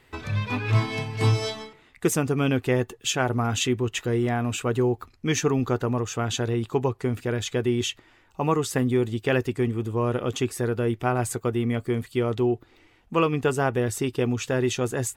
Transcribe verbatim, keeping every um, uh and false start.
Köszöntöm Önöket, Sármási Bocskai János vagyok. Műsorunkat a marosvásárhelyi Kobak könyvkereskedés, a Marosszentgyörgyi Keleti Könyvudvar, a Csíkszeredai Pál Akadémia könyvkiadó, valamint az Ábel Székely Mustár és az